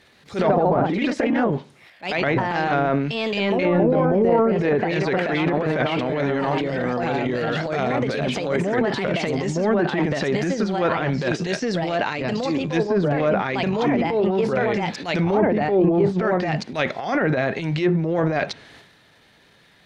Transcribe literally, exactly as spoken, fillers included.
put a whole bunch. You can just say no. Right? right? Um, and, and, and the more that as a creative professional, whether you're an entrepreneur, whether you're um, an employee, the more that you can say, this is what you can say, this is what I'm best at. This is what I do. This is what I do. The more people will start, like, the more people will start to, like, honor that and give more of that